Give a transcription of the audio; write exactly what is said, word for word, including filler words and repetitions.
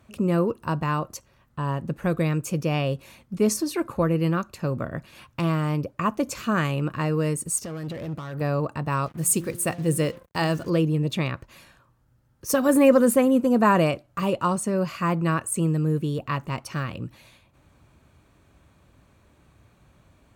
Note about uh, the program today. This was recorded in October, and at the time, I was still under embargo about the secret set visit of Lady and the Tramp. So I wasn't able to say anything about it. I also had not seen the movie at that time.